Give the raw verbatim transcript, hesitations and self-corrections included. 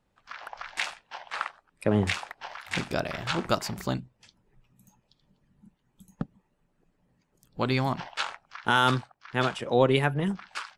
Come in. We've got a, we've got some flint. What do you want? Um, how much ore do you have now?